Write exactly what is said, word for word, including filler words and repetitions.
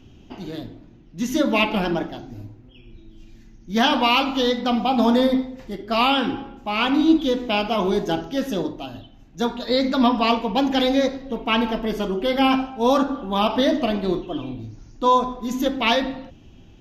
है जिसे water hammer कहते हैं। यह वाल्व के एकदम बंद होने के कारण पानी के पैदा हुए झटके से होता है। जब एकदम हम वाल्व को बंद करेंगे तो पानी का प्रेशर रुकेगा और वहां पे तरंगें उत्पन्न होंगी। तो इससे पाइप